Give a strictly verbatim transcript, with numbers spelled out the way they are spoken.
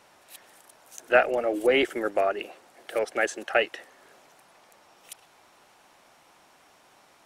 that one away from your body until it's nice and tight.